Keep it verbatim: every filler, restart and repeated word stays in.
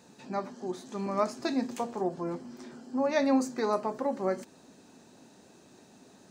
на вкус. Думаю, остынет, попробую. Но я не успела попробовать.